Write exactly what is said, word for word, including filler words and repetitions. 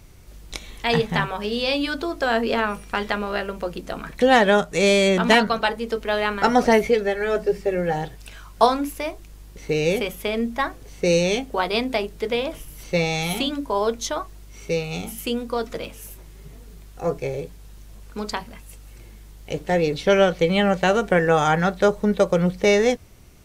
Ahí Ajá. estamos. Y en YouTube todavía falta moverlo un poquito más. Claro. Eh, vamos da, a compartir tu programa. Vamos después. a decir de nuevo tu celular. once, sí. sesenta, sí. cuarenta y tres, sí. cincuenta y ocho, sí. cincuenta y tres. Ok. Muchas gracias. Está bien. Yo lo tenía anotado, pero lo anoto junto con ustedes.